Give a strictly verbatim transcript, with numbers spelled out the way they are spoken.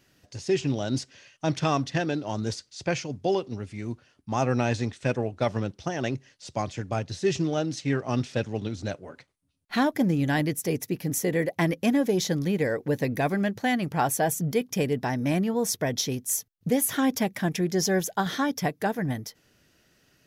Decision Lens. I'm Tom Temin on this special bulletin review, Modernizing Federal Government Planning, sponsored by Decision Lens here on Federal News Network. How can the United States be considered an innovation leader with a government planning process dictated by manual spreadsheets? This high-tech country deserves a high-tech government.